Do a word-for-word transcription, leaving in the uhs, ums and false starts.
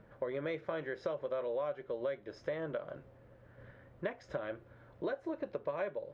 or you may find yourself without a logical leg to stand on. Next time, let's look at the Bible